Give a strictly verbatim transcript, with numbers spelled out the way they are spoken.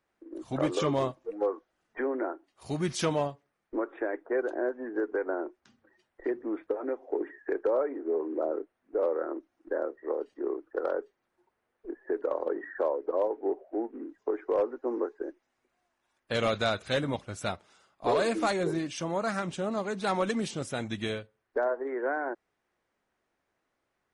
خوبید شما؟ جونم. خوبید شما؟ متشکر عزیز دلم. چه دوستان خوش صدایی رو دارم در رادیو، چقدر صداهای شاداب و خوبی. خوشحالتون باشه. ارادت، خیلی مخلصم. آقای فیاضی شما رو همچنان آقای جمالی میشناسن دیگه؟ دقیقاً.